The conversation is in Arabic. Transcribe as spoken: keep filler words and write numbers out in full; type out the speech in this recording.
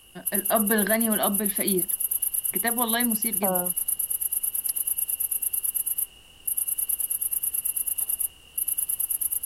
الأب الغني والأب الفقير. كتاب والله مثير جدا. اه.